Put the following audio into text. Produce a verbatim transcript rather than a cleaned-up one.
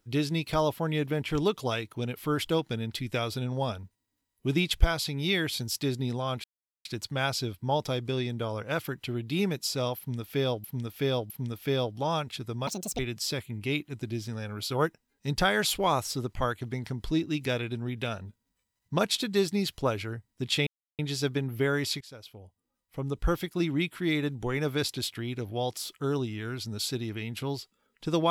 Disney California Adventure look like when it first opened in two thousand one? With each passing year since Disney launched its massive multi-billion dollar effort to redeem itself from the failed from the failed from the failed launch of the much anticipated second gate at the Disneyland Resort, entire swaths of the park have been completely gutted and redone. Much to Disney's pleasure, the changes have been very successful. From the perfectly recreated Buena Vista Street of Walt's early years in the City of Angels to the